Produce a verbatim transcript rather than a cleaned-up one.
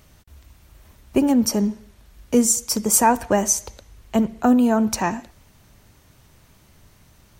Binghamton is to the southwest and Oneonta